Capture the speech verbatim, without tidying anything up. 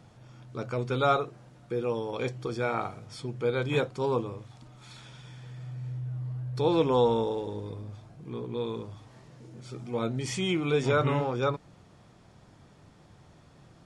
la cautelar, pero esto ya superaría todos los todo lo lo, lo, lo admisible, ya uh-huh. no ya no